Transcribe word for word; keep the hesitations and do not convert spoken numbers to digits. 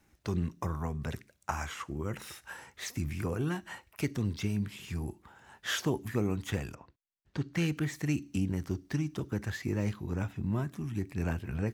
τον Ρόμπερτ Ashworth στη βιόλα και τον James Hugh στο βιολοντσέλο. Το Tapestry είναι το τρίτο κατά σειρά ηχογράφημά τους για τη Rattle Records